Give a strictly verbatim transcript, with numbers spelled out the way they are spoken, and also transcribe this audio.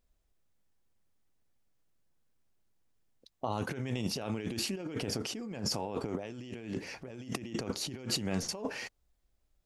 아, 그러면 이제 아무래도 실력을 계속 키우면서 그 랠리를 랠리들이 더 길어지면서